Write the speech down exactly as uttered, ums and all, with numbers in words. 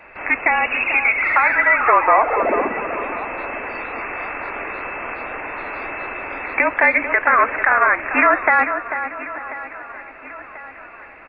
どうぞ。了解です。ジャパンオスカーワン、キロシャー。